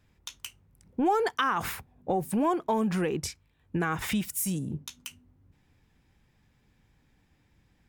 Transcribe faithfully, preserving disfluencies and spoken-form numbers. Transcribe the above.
One half of one hundred na fifty.